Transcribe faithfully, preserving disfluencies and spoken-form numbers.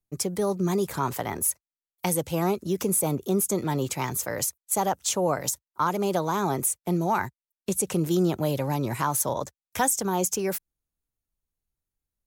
to build money confidence. As a parent, you can send instant money transfers, set up chores, automate allowance, and more. It's a convenient way to run your household, customized to your